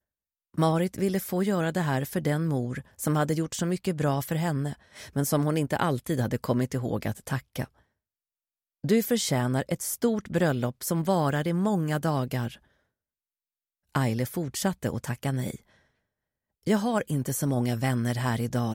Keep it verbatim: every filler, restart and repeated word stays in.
Marit ville få göra det här för den mor som hade gjort så mycket bra för henne, men som hon inte alltid hade kommit ihåg att tacka. Du förtjänar ett stort bröllop som varar i många dagar. Aile fortsatte att tacka nej. Jag har inte så många vänner här idag,